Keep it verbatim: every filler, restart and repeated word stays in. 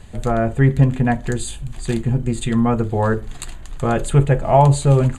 Uh, three pin connectors, so you can hook these to your motherboard. But Swiftech also includes